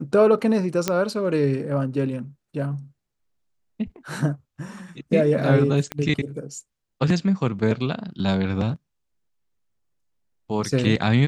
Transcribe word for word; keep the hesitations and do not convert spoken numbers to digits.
Todo lo que necesitas saber sobre Evangelion, ya. Y Ya, sí, ya, la verdad ahí es le que, quitas. o sea, es mejor verla, la verdad, porque Sí, a mí